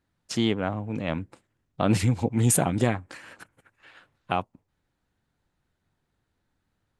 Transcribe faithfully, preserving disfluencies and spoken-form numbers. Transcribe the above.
ชีพแล้วคุณแอมตอนนี้ผมมีสามอย่างครับ